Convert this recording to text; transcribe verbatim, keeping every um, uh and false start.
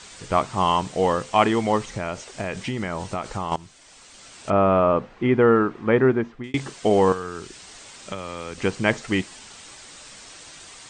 dot com or audiomorphscast at gmail dot com. Uh, either later this week or uh, just next week,